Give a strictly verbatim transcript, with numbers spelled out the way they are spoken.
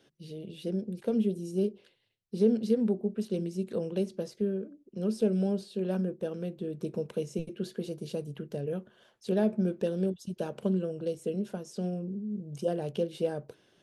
J'ai- J'aime, comme je disais, j'aime, j'aime beaucoup plus les musiques anglaises parce que non seulement cela me permet de décompresser tout ce que j'ai déjà dit tout à l'heure, cela me permet aussi d'apprendre l'anglais. C'est une façon via laquelle j'ai appris